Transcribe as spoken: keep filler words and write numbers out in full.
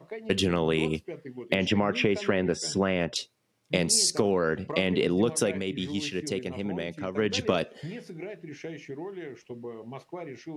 originally, and Ja'Marr Chase ran the slant and scored, and it looked like maybe he should have taken him in man coverage, but